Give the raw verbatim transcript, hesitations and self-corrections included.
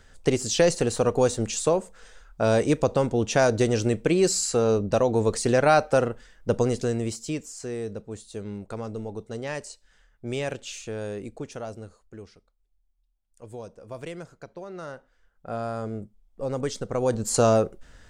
тридцать шесть или сорок восемь часов, и потом получают денежный приз, дорогу в акселератор, дополнительные инвестиции, допустим, команду могут нанять, мерч и кучу разных плюшек. Вот. Во время хакатона э, он обычно проводится